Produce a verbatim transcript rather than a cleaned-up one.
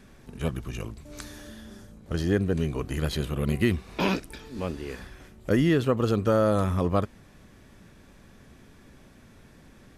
Jordi Pujol. President, benvingut i gràcies per venir aquí. Bon dia. Ahir es va presentar al bar